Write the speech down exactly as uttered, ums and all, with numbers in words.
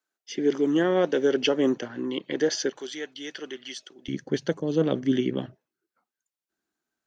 Si vergognava d'aver già vent'anni e d'esser così addietro degli studi, questa cosa l'avviliva.